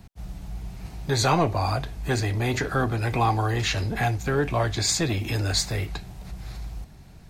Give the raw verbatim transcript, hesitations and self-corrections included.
Nizamabad is a major urban agglomeration and third largest city in the state.